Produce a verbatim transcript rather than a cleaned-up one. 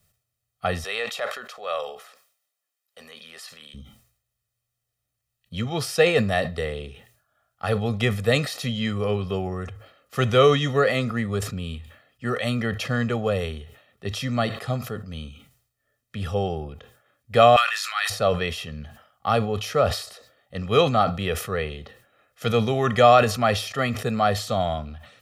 Isaiah chapter twelve in the E S V. You will say in that day, I will give thanks to you, O Lord, for though you were angry with me, your anger turned away, that you might comfort me. Behold, God is my salvation. I will trust and will not be afraid. For the Lord God is my strength and my song.